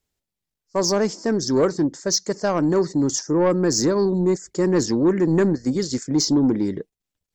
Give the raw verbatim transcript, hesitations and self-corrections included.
Taẓrigt tamezwarut n tfaska taɣelnawt n usefru amaziɣ iwmi fkan azwel n amedyez Iflisen umellil.